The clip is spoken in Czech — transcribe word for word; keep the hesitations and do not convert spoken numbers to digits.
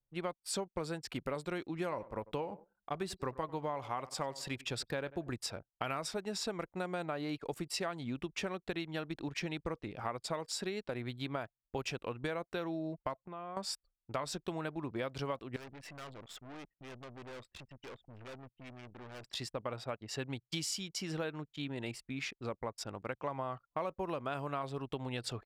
dívat, co plzeňský Prazdroj udělal proto, aby zpropagoval hard salsery v České republice. A následně se mrkneme na jejich oficiální YouTube channel, který měl být určený pro ty hard salsery. Tady vidíme počet odběratelů, patnáct. Dál se k tomu nebudu vyjadřovat, udělejte si názor svůj. Jedno video s třiceti osmi zhlédnutími, druhé s tři sta padesáti sedmi tisíci zhlédnutími, nejspíš zaplaceno v reklamách, ale podle mého názoru tomu něco